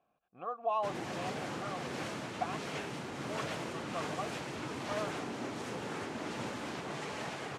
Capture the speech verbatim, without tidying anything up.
NerdWallet's financial journalism is fast-paced, reporting, and our life-changing clarity.